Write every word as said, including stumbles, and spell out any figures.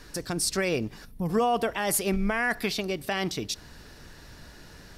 a constraint, rather as a marketing advantage.